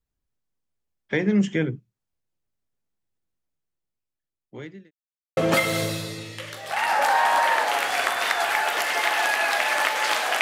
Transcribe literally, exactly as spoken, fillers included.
فهي دي المشكله. وهي دي اللي-